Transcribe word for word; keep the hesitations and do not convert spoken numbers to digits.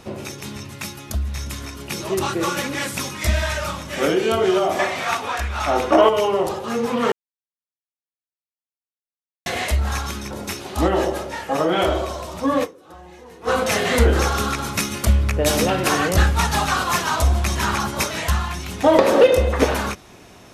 Veía, veía a todos los miembros. Bueno, para ver. Te la lágrima, ¿eh?